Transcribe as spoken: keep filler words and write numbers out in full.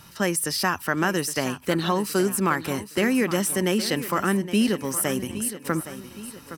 place to shop for Mother's Day, then Whole Foods Market. They're your destination for unbeatable savings. From